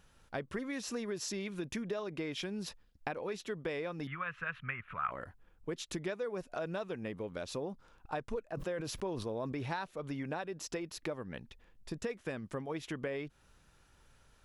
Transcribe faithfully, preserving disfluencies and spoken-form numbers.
I previously received the two delegations at Oyster Bay on the U S S Mayflower, which, together with another naval vessel, I put at their disposal on behalf of the United States government to take them from Oyster Bay